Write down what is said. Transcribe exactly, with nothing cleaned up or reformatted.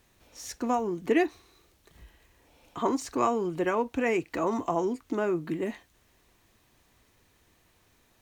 skvaldre. Han skvaldra og preika om alt mulig.